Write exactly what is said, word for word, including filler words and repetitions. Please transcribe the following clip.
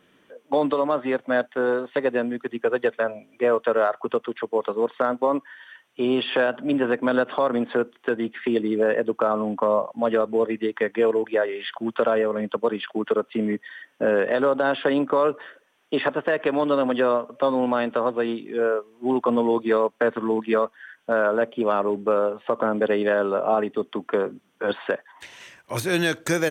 Gondolom azért, mert Szegeden működik az egyetlen geoterrár kutatócsoport az országban, és hát mindezek mellett harmincötödik fél éve edukálunk a magyar borvidékek geológiája és kultúrája, valamint a Bor és Kultúra című előadásainkkal. És hát ezt el kell mondanom, hogy a tanulmányt a hazai vulkanológia, petrológia legkiválóbb szakembereivel állítottuk össze. Az önök követ